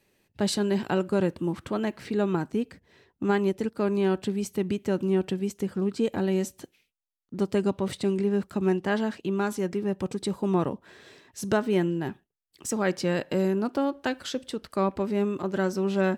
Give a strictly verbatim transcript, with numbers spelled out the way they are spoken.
pasionych algorytmów. Członek Philomatic ma nie tylko nieoczywiste bity od nieoczywistych ludzi, ale jest do tego powściągliwy w komentarzach i ma zjadliwe poczucie humoru. Zbawienne. Słuchajcie, no to tak szybciutko powiem od razu, że